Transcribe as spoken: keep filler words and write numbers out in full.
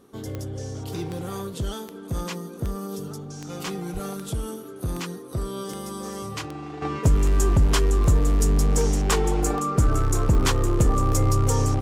Keep it on jump, uh, uh, keep it on jump.